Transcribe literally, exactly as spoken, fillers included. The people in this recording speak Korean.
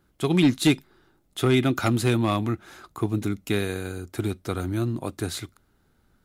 조금 일찍 저희 이런 감사의 마음을 그분들께 드렸더라면 어땠을까?